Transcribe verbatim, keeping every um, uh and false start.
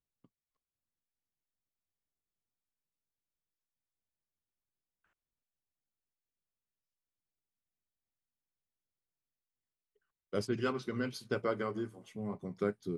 Bah, c'est bien parce que même si tu n'as pas gardé franchement un contact